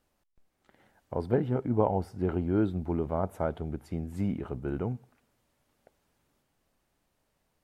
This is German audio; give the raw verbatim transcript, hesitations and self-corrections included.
Aus welcher überaus seriösen Boulevardzeitung beziehen Sie Ihre Bildung?